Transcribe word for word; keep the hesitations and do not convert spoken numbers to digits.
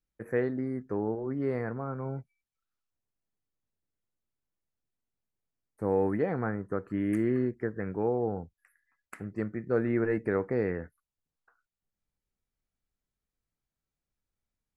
Feli, todo bien, hermano. Todo bien, manito. Aquí que tengo un tiempito libre y creo que